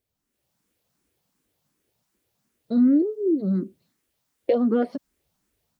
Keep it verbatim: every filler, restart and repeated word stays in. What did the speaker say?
Hum, eu gosto